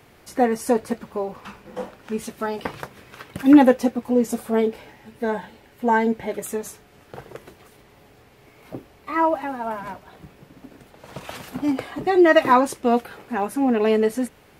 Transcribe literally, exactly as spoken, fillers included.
That is so typical Lisa Frank. Another typical Lisa Frank, the Flying Pegasus. Ow, ow, ow, ow. And I got another Alice book, Alice in Wonderland. This is